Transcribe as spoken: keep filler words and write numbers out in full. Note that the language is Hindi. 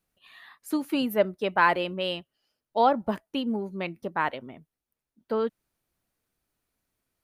सूफीज़्म के बारे में और भक्ति मूवमेंट के बारे में। तो